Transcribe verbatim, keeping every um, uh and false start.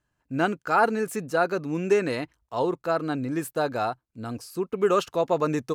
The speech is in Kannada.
ನನ್ ಕಾರ್ ನಿಲ್ಸಿದ್ ಜಾಗದ್ ಮುಂದೆನೇ ಅವ್ರ್ ಕಾರ್ನ ನಿಲ್ಲಿಸ್ದಾಗ ನಂಗ್ ಸುಟ್ಬಿಡೋಷ್ಟ್ ಕೋಪ ಬಂದಿತ್ತು.